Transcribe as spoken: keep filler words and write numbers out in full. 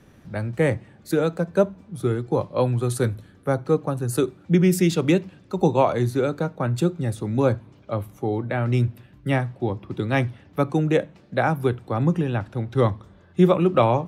đáng kể giữa các cấp dưới của ông Johnson và cơ quan dân sự. bê bê xê cho biết các cuộc gọi giữa các quan chức nhà số mười ở phố Downing, nhà của Thủ tướng Anh, và cung điện đã vượt quá mức liên lạc thông thường. Hy vọng lúc đó